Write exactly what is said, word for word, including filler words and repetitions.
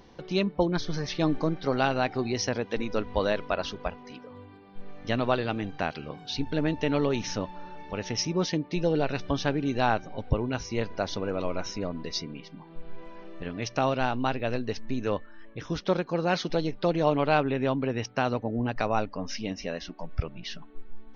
tiempo una sucesión controlada que hubiese retenido el poder para su partido. Ya no vale lamentarlo, simplemente no lo hizo por excesivo sentido de la responsabilidad o por una cierta sobrevaloración de sí mismo. Pero en esta hora amarga del despido es justo recordar su trayectoria honorable de hombre de Estado con una cabal conciencia de su compromiso.